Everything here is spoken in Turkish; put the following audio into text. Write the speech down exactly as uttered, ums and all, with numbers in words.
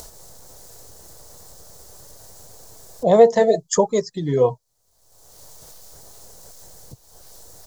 Evet, evet, çok etkiliyor.